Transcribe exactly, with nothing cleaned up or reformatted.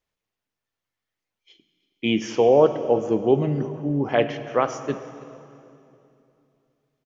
He thought of the woman who had trusted